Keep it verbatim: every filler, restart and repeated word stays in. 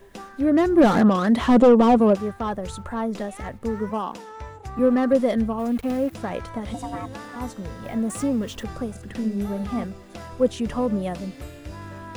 You remember, Armand, how the arrival of your father surprised us at Bougival. You remember the involuntary fright that his arrival caused me, and the scene which took place between you and him, which you told me of in